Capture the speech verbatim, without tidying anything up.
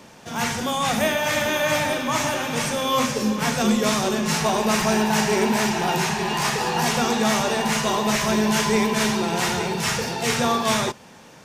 ماه محرم تو الان یاره با وفای ندیم من الان یاره با وفای ندیم من ای آقای